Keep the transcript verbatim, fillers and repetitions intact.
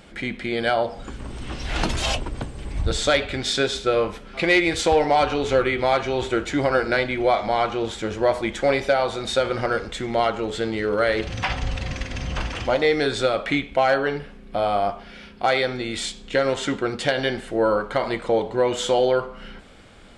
P P and L. The site consists of Canadian Solar modules, are the modules. They're two hundred ninety watt modules. There's roughly twenty thousand seven hundred two modules in the array. My name is uh, Pete Byron. Uh, I am the General Superintendent for a company called Grow Solar.